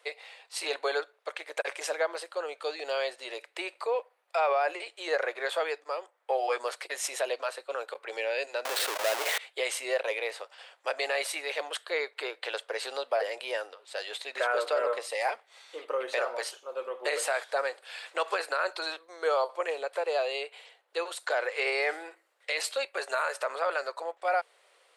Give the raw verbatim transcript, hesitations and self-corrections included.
Eh, sí, el vuelo, porque qué tal que salga más económico de una vez directico a Bali y de regreso a Vietnam, o vemos que sí sale más económico primero andando sur Bali y ahí sí de regreso. Más bien ahí sí dejemos que, que, que los precios nos vayan guiando. O sea, yo estoy dispuesto claro, claro. a lo que sea. Improvisamos, pero pues, no te preocupes. Exactamente. No, pues nada, entonces me voy a poner en la tarea de, de buscar eh, esto y pues nada, estamos hablando como para